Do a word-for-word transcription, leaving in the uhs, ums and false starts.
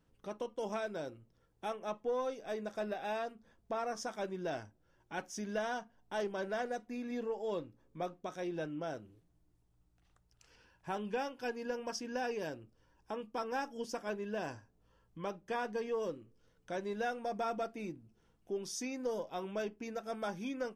Katotohanan, ang apoy ay nakalaan para sa kanila at sila ay mananatili roon magpakailanman. Hanggang kanilang masilayan ang pangako sa kanila, magkagayon kanilang mababatid kung sino ang may pinakamahinang